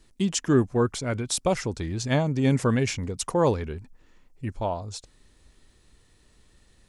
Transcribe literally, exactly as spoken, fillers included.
Each group works at its specialties and the information gets correlated. He paused.